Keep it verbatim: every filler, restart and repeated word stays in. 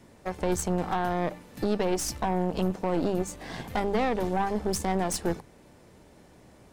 We're facing our eBay's own employees, and they're the one who send us requests.